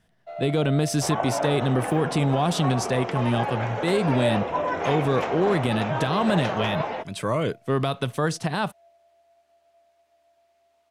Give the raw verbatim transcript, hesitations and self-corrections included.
They go to Mississippi State. Number fourteen, Washington State, coming off a big win over Oregon, a dominant win. That's right. For about the first half.